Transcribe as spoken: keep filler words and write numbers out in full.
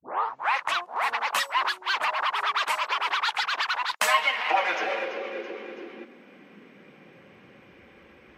What is it?